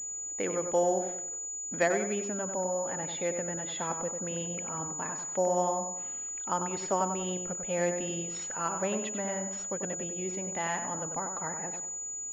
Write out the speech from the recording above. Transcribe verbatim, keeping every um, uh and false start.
They were both very reasonable, and I shared them in a shop with me um, last fall. Um, you saw me prepare these uh, arrangements. We're going to be using that on the bar cart as